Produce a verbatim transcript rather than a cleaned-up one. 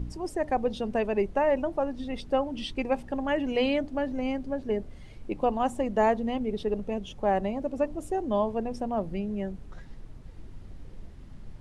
Se você acaba de jantar e vai deitar, ele não faz a digestão, diz que ele vai ficando mais lento, mais lento, mais lento. E com a nossa idade, né, amiga, chegando perto dos quarenta, apesar que você é nova, né, você é novinha.